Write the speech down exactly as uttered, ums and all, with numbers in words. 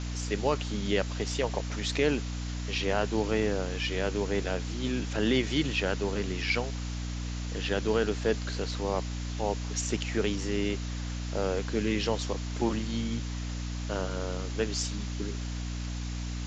c'est moi qui ai apprécié encore plus qu'elle. J'ai adoré, euh, j'ai adoré la ville, enfin les villes, j'ai adoré les gens, j'ai adoré le fait que ça soit propre, sécurisé, euh, que les gens soient polis, euh, même si